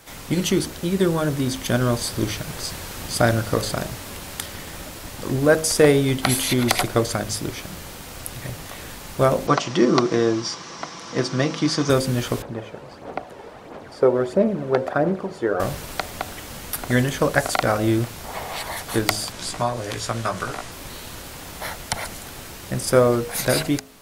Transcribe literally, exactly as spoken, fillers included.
You can choose either one of these general solutions, sine or cosine. Let's say you, you choose the cosine solution. Okay. Well, what you do is, is make use of those initial conditions. So we're saying when time equals zero, your initial x value is small a, some number. And so that would be